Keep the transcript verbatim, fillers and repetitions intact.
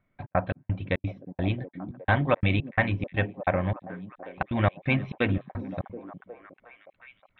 atlantica di Stalin, gli anglo-americani si preparano ad una offensiva di massa.